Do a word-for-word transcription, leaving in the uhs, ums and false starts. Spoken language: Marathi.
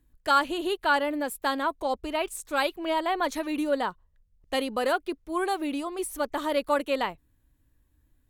काहीही कारण नसताना कॉपीराइट स्ट्राइक मिळालाय माझ्या व्हिडिओला. तरी बरं की पूर्ण व्हिडिओ मी स्वतः रेकॉर्ड केलाय.